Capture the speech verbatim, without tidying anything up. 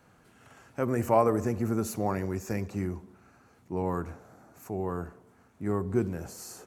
Heavenly Father, we thank you for this morning. We thank you, Lord, for your goodness.